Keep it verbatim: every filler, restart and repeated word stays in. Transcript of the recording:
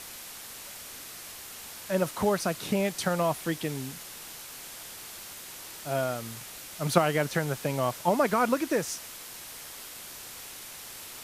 And of course, I can't turn off freaking... Um, I'm sorry, I gotta turn the thing off. Oh my god, look at this!